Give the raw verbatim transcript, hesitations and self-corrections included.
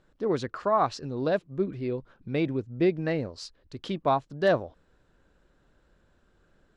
There was a cross in the left boot heel made with big nails to keep off the devil.